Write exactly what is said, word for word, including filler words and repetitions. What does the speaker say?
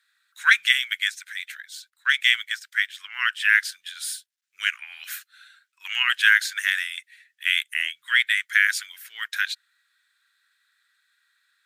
Great game against the Patriots. Great game against the Patriots. Lamar Jackson just went off. Lamar Jackson had a, a, a great day passing with four touchdowns.